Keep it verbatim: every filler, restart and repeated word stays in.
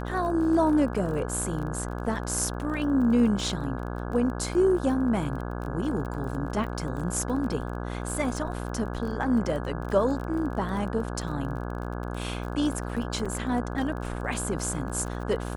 How long ago it seems, that spring noonshine, when two young men, we will call them Dactyl and Spondy, set off to plunder the golden bag of time. These creatures had an oppressive sense that